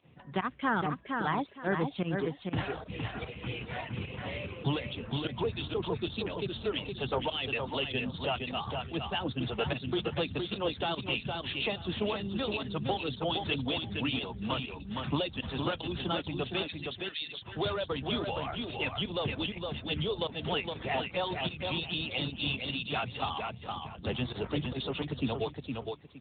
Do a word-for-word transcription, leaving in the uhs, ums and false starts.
dot com slash service changes. Legends, the greatest social casino experience has arrived at Legends dot com with thousands of the best free-to-play casino-style games, chances to win millions of bonus points and win real money. Legends is revolutionizing the basic experience wherever you are. If you love winning, then you'll love playing at L E G E N E N dot com. Legends is a free-to-play social casino or casino or casino.